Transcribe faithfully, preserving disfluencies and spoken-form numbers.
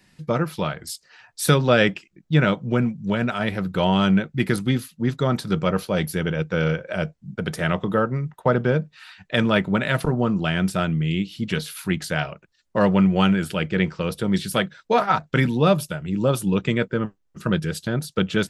butterflies. So like, you know, when when I have gone, because we've we've gone to the butterfly exhibit at the at the botanical garden quite a bit, and like whenever one lands on me, he just freaks out. Or when one is like getting close to him, he's just like, wow, but he loves them. He loves looking at them from a distance, but just